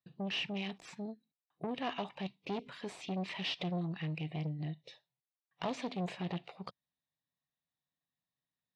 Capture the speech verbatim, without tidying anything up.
Rückenschmerzen oder auch bei depressiven Verstimmungen angewendet. Außerdem fördert Progression